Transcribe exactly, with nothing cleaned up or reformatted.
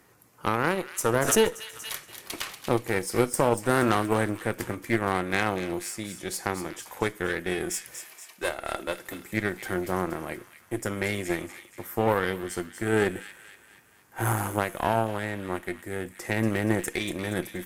Alright, so that's it. Okay, so it's all done. I'll go ahead and cut the computer on now, and we'll see just how much quicker it is that, that the computer turns on. And like, it's amazing. Before, it was a good, uh, like all in, like a good ten minutes, eight minutes before